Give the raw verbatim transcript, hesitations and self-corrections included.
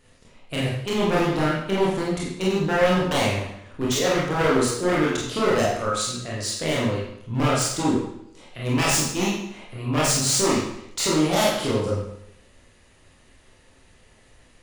And if anybody done anything to any boy in the band, whichever boy was ordered to kill that person and his family must do it. And he mustn't eat and he mustn't sleep till he had killed them.